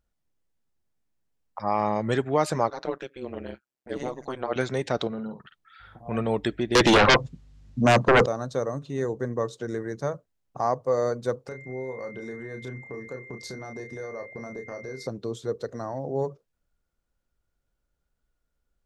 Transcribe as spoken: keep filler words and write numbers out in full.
हाँ, मेरी बुआ से मांगा था ओटीपी उन्होंने। मेरी ये बुआ को कोई नॉलेज नहीं था तो उन्होंने हाँ, उन्होंने ओटीपी दे दिया। तो मैं आपको बताना चाह रहा हूँ कि ये ओपन बॉक्स डिलीवरी था। आप अ, जब तक वो डिलीवरी एजेंट खोलकर खुद से ना देख ले और आपको ना दिखा दे, संतुष्ट जब तक ना हो वो